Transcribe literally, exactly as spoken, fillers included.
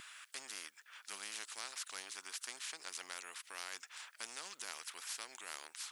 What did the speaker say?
Indeed, the leisure class claims a distinction as a matter of pride, and no doubt with some grounds.